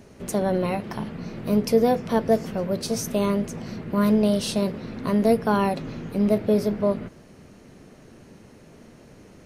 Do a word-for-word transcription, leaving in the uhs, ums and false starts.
of America, and to the republic for which it stands, one nation, under God, indivisible,